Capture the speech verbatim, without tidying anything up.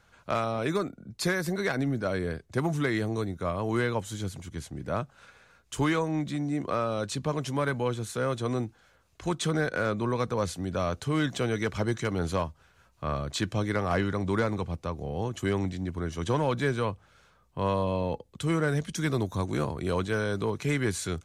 아, 이건 제 생각이 아닙니다. 예. 대본 플레이 한 거니까 오해가 없으셨으면 좋겠습니다. 조영진님, 아, 집합은 주말에 뭐 하셨어요? 저는 포천에 에, 놀러 갔다 왔습니다. 토요일 저녁에 바베큐 하면서, 아, 집합이랑 아유랑 노래하는 거 봤다고 조영진님 보내주셨고. 저는 어제 저, 어, 토요일에는 해피투게더 녹화하고요. 예, 어제도 케이비에스